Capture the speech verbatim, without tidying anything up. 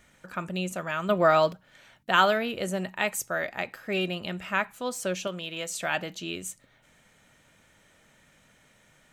companies around the world, Valerie is an expert at creating impactful social media strategies.